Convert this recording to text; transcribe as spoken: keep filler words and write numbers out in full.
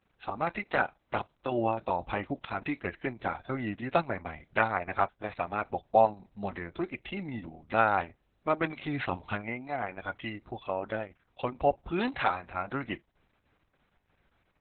สามารถที่จะปรับตัวต่อภัยคุกคามที่เกิดขึ้นจากเทคโนโลยีดิจิตอลใหม่ๆได้นะครับและสามารถปกป้องโมเดลธุรกิจที่มีอยู่ได้มันเป็นคีย์สำคัญง่ายๆนะครับที่พวกเขาได้ค้นพบพื้นฐานทางธุรกิจ